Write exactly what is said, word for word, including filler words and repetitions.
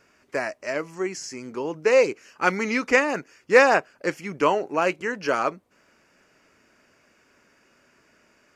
that every single day. I mean, you can. Yeah, if you don't like your job,